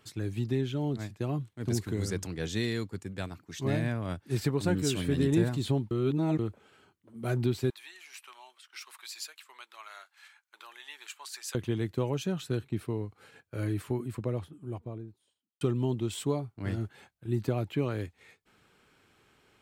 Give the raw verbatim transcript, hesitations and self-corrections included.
la vie des gens, ouais. et cetera. Ouais, parce Donc, que vous êtes engagé aux côtés de Bernard Kouchner. Ouais. Et c'est pour ça que je fais des livres qui sont banals bah, de cette vie, justement, parce que je trouve que c'est ça qu'il faut mettre dans, la, dans les livres, et je pense que c'est ça que les lecteurs recherchent, c'est-à-dire qu'il faut, euh, il faut, il faut pas leur, leur parler seulement de soi. Oui. Hein. La littérature est...